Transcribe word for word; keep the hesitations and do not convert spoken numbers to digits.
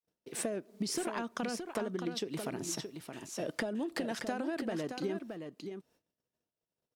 فبسرعة قررت طلب اللجوء لفرنسا. كان ممكن أختار غير بلد